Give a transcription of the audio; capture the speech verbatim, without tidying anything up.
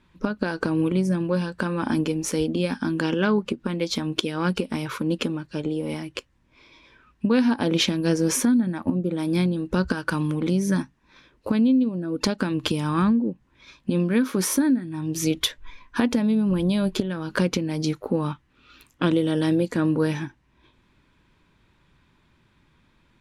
Paka akamuuliza mbweha kama angemsaidia angalau kipande cha mkia wake ayafunike makalio yake. Mbweha alishangazwa sana na ombi la nyani mpaka akamuuliza, "Kwa nini unautaka mkia wangu? Ni mrefu sana na mzito. Hata mimi mwenyewe kila wakati najikua," alilalamika mbweha.